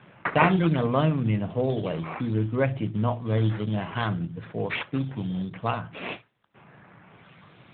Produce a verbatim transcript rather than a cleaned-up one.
Standing alone in a hallway, she regretted not raising her hand before speaking in class.